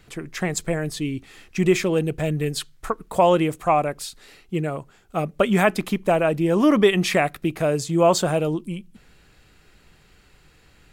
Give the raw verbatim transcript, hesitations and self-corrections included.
transparency, judicial independence, pr- quality of products, you know. Uh, but you had to keep that idea a little bit in check because you also had a